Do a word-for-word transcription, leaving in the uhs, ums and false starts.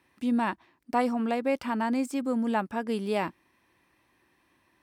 बिमा दाय हमलायबाय थानानै जेबो मुलाम्फा गैलिया.